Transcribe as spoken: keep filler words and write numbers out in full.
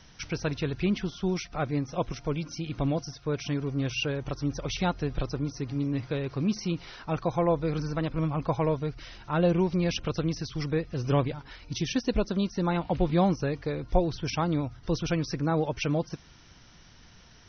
Przedstawiciele pięciu służb, a więc oprócz policji i pomocy społecznej również pracownicy oświaty, pracownicy gminnych komisji alkoholowych, rozwiązywania problemów alkoholowych, ale również pracownicy służby zdrowia. I ci wszyscy pracownicy mają obowiązek po usłyszeniu, po usłyszeniu sygnału o przemocy